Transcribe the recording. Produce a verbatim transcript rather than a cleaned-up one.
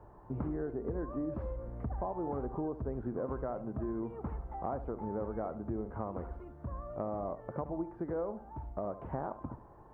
Here to introduce probably one of the coolest things we've ever gotten to do, I certainly have ever gotten to do in comics. Uh, a couple weeks ago, uh, Cap